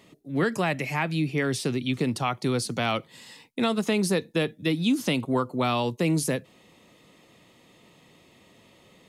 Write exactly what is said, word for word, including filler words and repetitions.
we're glad to have you here so that you can talk to us about, you know, the things that that that you think work well, things that